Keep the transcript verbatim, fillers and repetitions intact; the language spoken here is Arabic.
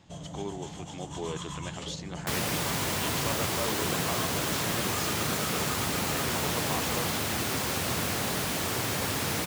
سكور وفوت موب وثلاثمية وخمسة وستين والحاجات دي. نتفرج بقى ويقول لك على عشرات